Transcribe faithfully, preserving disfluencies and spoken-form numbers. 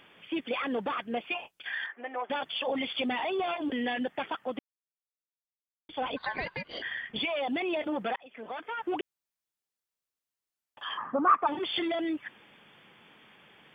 لأنه بعد مساء من وزارة الشؤون الاجتماعية ومن التفقد رئيس جاء من ينوب رئيس الغرفة وما عطاهمش